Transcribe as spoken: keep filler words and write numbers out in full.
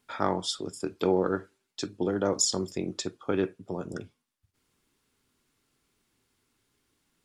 house with the door to blurt out something, to put it bluntly.